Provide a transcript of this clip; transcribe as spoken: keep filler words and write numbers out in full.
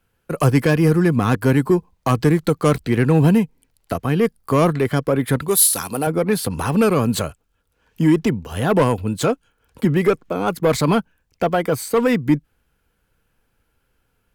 अधिकारीहरूले माग गरेको अतिरिक्त कर तिरेनौँ भने तपाईँले कर लेखापरीक्षणको सामना गर्ने सम्भावना रहन्छ। यो यति भयावह हुन्छ कि विगत पाँच वर्षमा तपाईँका सबै वित्त